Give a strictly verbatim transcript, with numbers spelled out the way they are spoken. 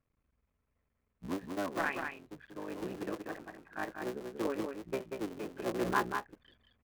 Busta Rhymes, buscó el libro para marcar productores desde cine problemáticos.